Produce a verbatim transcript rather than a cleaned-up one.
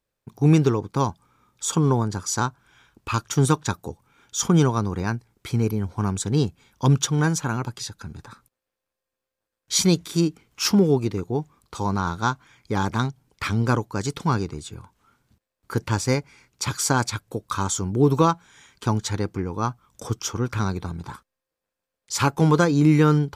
국민들로부터 손로원 작사, 박춘석 작곡, 손인호가 노래한 비 내리는 호남선이 엄청난 사랑을 받기 시작합니다. 신익희 추모곡이 되고 더 나아가 야당 당가로까지 통하게 되죠. 그 탓에 작사, 작곡, 가수 모두가 경찰에 불려가 고초를 당하기도 합니다. 사건보다 일 년